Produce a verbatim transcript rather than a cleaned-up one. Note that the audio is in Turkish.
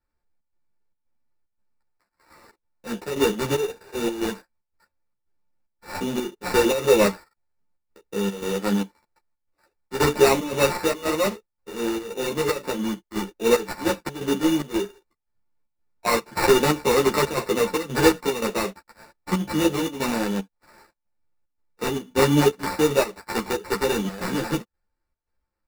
Evet, tabii bir de e, şimdi şeyler de var. E, hani direkt yağmaya başlayanlar var. E, orada zaten büyük bir olay çıkacak. Bir de dediğim gibi artık şeyden sonra birkaç haftadan sonra direkt olarak artık tüm küme dolu duman yani. Emniyet güçleri de artık sefer yani.